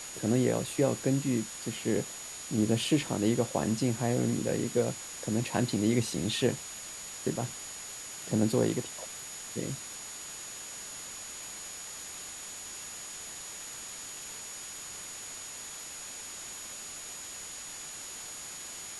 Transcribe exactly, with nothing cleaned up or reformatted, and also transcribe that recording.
可能也要需要根据就是你的市场的一个环境，还有你的一个可能产品的一个形式，对吧？可能做一个调整。对。